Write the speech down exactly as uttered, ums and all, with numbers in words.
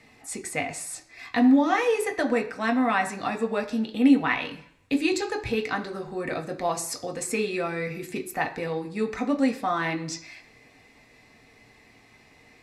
success. And why is it that we're glamorizing overworking anyway? If you took a peek under the hood of the boss or the C E O who fits that bill, you'll probably find